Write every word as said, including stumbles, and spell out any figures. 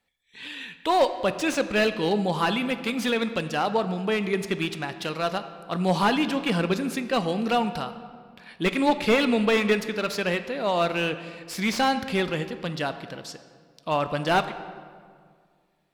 तो पच्चीस अप्रैल को मोहाली में किंग्स इलेवन पंजाब और मुंबई इंडियंस के बीच मैच चल रहा था और मोहाली जो कि हरभजन सिंह का होम ग्राउंड था, लेकिन वो खेल मुंबई इंडियंस की तरफ से रहे थे और श्रीशांत खेल रहे थे पंजाब की तरफ से। और पंजाब